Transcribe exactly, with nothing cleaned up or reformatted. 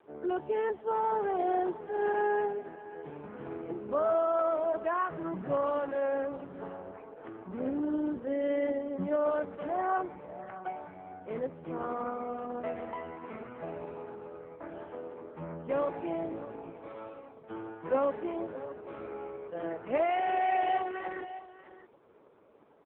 Looking for answers in both dark corners, losing yourself in a song, joking, broken, the head.